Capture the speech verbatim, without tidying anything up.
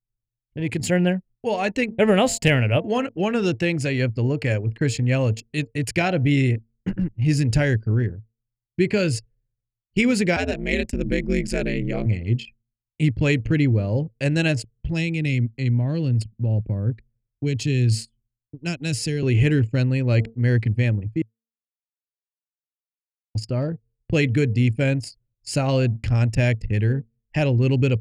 Any concern there? Well, I think everyone else is tearing it up. One one of the things that you have to look at with Christian Yelich, it, it's got to be his entire career, because he was a guy that made it to the big leagues at a young age. He played pretty well, and then as playing in a, a Marlins ballpark, which is not necessarily hitter-friendly like American Family Field. Star, played good defense, solid contact hitter, had a little bit of